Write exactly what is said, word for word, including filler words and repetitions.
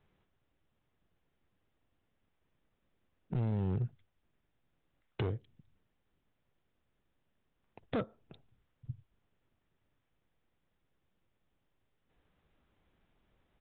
嗯，对，但